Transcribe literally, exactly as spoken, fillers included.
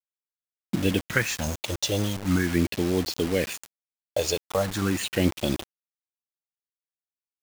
The depression continued moving towards the west as it gradually strengthened.